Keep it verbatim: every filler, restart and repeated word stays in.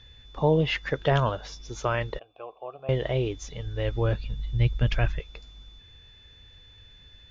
Polish cryptanalysts designed and built automated aids in their work in Enigma traffic.